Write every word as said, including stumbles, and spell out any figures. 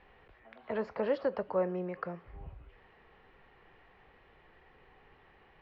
расскажи что такое мимика